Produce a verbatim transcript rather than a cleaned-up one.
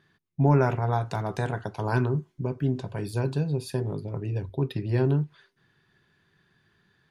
Molt arrelat a la terra catalana, va pintar paisatges, escenes de la vida quotidiana.